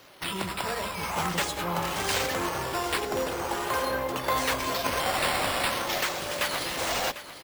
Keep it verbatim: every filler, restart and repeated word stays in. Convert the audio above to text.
Team's turret has been destroyed.